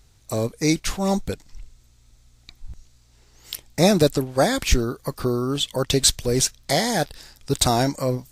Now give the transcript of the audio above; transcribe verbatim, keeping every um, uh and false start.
of a trumpet, and that the rapture occurs or takes place at the time of